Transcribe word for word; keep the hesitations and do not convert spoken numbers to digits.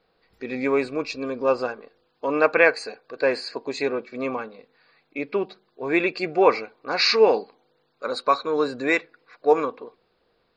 перед его измученными глазами. Он напрягся, пытаясь сфокусировать внимание. И тут, о великий Боже, нашел! Распахнулась дверь в комнату,